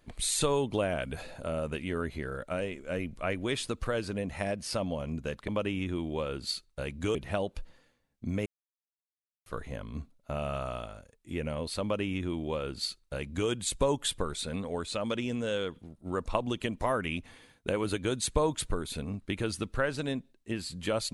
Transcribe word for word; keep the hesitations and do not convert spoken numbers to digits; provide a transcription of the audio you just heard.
so glad uh, that you're here. I, I, I wish the president had someone, that somebody who was a good help make for him. Uh, you know, somebody who was a good spokesperson, or somebody in the Republican Party that was a good spokesperson, because the president is just